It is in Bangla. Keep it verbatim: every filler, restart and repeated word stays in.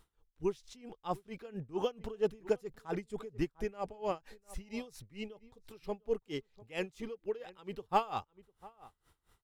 পশ্চিম আফ্রিকান ডোগন প্রজাতির কাছে খালি চোখে দেখতে না পাওয়া সিরিয়াস বি নক্ষত্র সম্পর্কে জ্ঞান ছিল পড়ে আমি তো হা।